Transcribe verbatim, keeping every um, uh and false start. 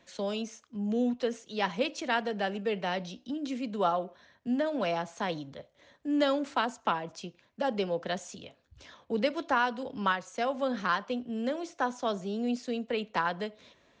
Ações, multas e a retirada da liberdade individual não é a saída. Não faz parte da democracia. O deputado Marcel Van Hatten não está sozinho em sua empreitada